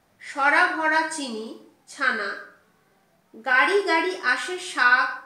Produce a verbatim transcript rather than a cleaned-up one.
সরা ভরা চিনি ছানা, গাড়ি গাড়ি আসে শাক